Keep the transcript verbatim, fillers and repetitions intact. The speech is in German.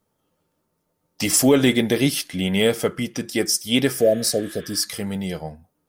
Die vorliegende Richtlinie verbietet jetzt jede Form solcher Diskriminierung.